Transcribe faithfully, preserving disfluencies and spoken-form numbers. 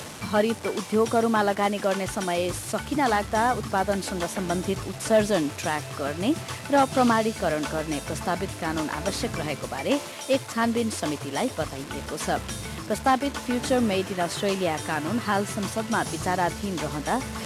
हरित उद्योगहरूमा लगानी गर्ने समय सकिन लाग्दा उत्पादनसँग सम्बन्धित उत्सर्जन ट्र्याक गर्ने र प्रमाणीकरण गर्ने प्रस्तावित कानून आवश्यक रहेको बारे एक छानबिन समितिलाई बताइएको छ। प्रस्तावित फ्युचर मेड इन अस्ट्रेलिया कानून हाल संसदमा विचाराधीन रहँदा